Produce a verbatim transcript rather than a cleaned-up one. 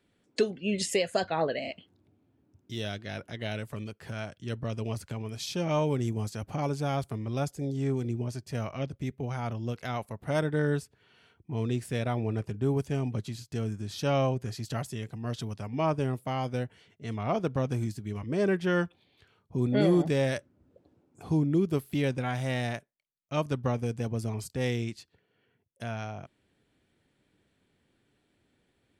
You just said fuck all of that. Yeah, I got I got it from the cut. Your brother wants to come on the show and he wants to apologize for molesting you and he wants to tell other people how to look out for predators. Monique said, I want nothing to do with him, but you should still do the show. Then she starts seeing a commercial with her mother and father and my other brother who used to be my manager, who knew mm. that, who knew the fear that I had of the brother that was on stage. Uh,